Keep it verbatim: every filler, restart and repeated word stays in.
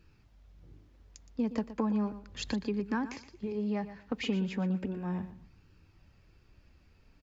Я так понял, что девятнадцать, или я вообще ничего не понимаю?